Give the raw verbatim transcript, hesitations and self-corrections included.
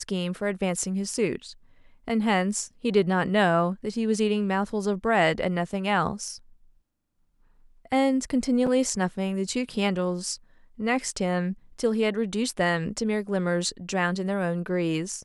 scheme for advancing his suit, and hence he did not know that he was eating mouthfuls of bread and nothing else. And continually snuffing the two candles next him till he had reduced them to mere glimmers drowned in their own grease.